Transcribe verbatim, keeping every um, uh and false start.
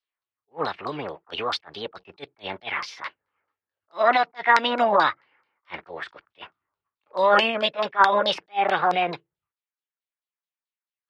Kuulat lumiukko juosta diipotti tyttöjen perässä. Odottakaa minua, hän puuskutti. Oi, miten kaunis perhonen.